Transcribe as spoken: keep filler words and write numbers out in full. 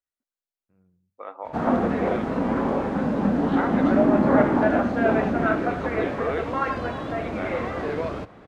và họ